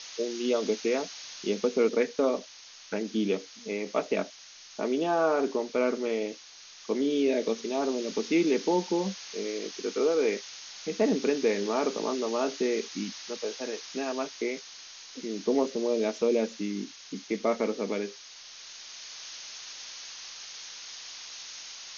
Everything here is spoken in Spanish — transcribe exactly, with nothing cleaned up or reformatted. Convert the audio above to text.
un día aunque sea, y después el resto tranquilo, eh, pasear, caminar, comprarme comida, cocinarme lo posible, poco, eh, pero tratar de estar enfrente del mar tomando mate y no pensar en nada más que en cómo se mueven las olas y, y qué pájaros aparecen.